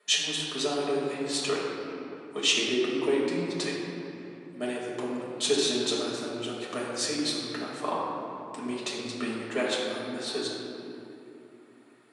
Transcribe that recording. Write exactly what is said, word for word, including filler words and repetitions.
She was to preside over history, which she did with great dignity. Many of the prominent citizens of Athens occupied seats on the platform, the meetings being addressed by Missus